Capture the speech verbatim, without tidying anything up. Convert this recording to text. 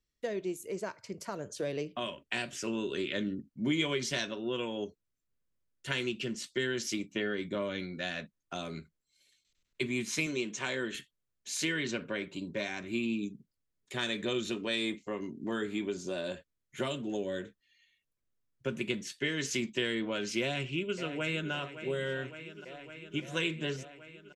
showed his, his acting talents, really. Oh, absolutely. And we always had a little tiny conspiracy theory going that um, if you've seen the entire series of Breaking Bad, he kind of goes away from where he was a drug lord. But the conspiracy theory was, yeah, he was yeah, away enough away, where away, he played this